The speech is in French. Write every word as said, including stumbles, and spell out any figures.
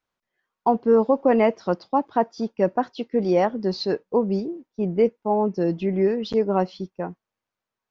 On peut reconnaître trois pratiques particulières de ce hobby qui dépendent du lieu géographique.